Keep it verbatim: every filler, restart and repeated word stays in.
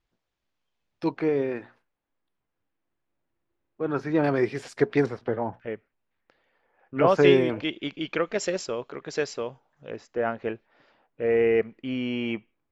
Tú que, bueno, sí, ya me dijiste qué piensas, pero Eh, no no, sí, sé, y, y- y creo que es eso, creo que es eso, este Ángel. Eh, y